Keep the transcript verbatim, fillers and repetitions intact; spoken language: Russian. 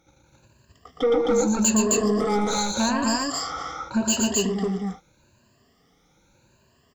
Озвучивать Brawl Stars а четыре.